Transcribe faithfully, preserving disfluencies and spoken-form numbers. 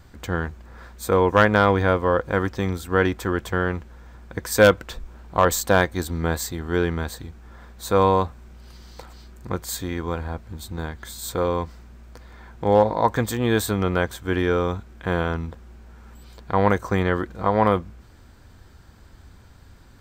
return. So right now we have our everything's ready to return, except our stack is messy, really messy. So let's see what happens next. So well, I'll continue this in the next video, and I want to clean every I want to